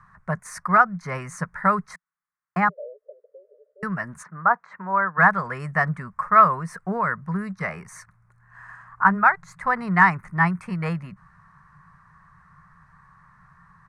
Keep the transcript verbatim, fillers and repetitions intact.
but scrub jays approach mammals, including humans, much more readily than do crows or blue jays. On March twenty-ninth, nineteen eighty,